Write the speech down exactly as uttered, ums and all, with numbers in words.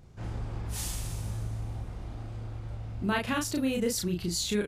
My castaway this week is Stuart